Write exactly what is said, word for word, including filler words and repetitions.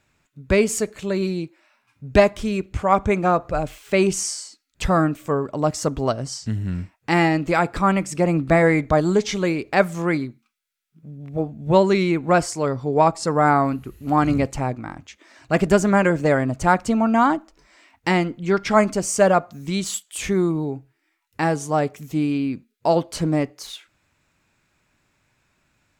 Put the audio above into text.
basically Becky propping up a face turn for Alexa Bliss, mm-hmm. and the Iconics getting buried by literally every w- woolly wrestler who walks around wanting a tag match. Like, it doesn't matter if they're in a tag team or not, and you're trying to set up these two as like the ultimate